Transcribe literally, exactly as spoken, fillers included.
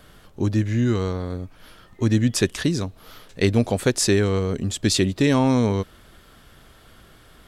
au début, euh, au début de cette crise. Et donc en fait c'est euh, une spécialité. Hein, euh,